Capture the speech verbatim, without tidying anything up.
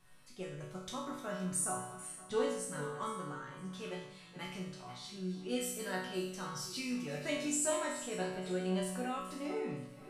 Together, the photographer himself joins us now on the line, Kevin McIntosh, who is in our Cape Town studio. Thank you so much, Kevin, for joining us. Good afternoon.